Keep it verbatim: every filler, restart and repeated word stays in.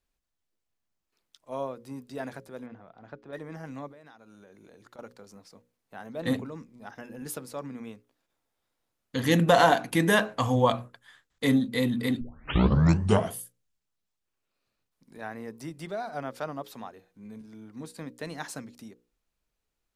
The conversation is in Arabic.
اه دي دي انا خدت بالي منها بقى، انا خدت بالي منها ان هو باين على الكاركترز نفسهم، يعني باين ان كلهم، احنا لسه بنصور من يومين. غير بقى كده هو ال ال ال بالضعف. يعني دي دي بقى انا فعلا ابصم عليها ان الموسم التاني احسن بكتير.